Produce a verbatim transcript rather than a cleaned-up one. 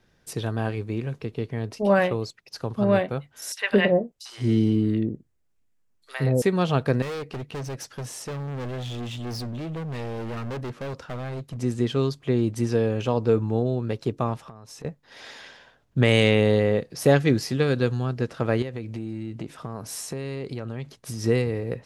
C'est jamais arrivé là, que quelqu'un a dit quelque Ouais, chose et que tu comprenais ouais, pas. c'est c'est vrai. vrai. Puis, mais tu Mais sais, moi, j'en connais quelques expressions, mais là, je, je les oublie, là, mais il y en a des fois au travail qui disent des choses, puis là, ils disent un genre de mot, mais qui n'est pas en français. Mais c'est arrivé aussi, là, de moi, de travailler avec des, des Français. Il y en a un qui disait,